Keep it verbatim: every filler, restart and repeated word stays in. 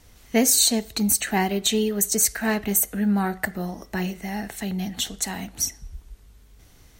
This shift in strategy was described as remarkable by the Financial Times.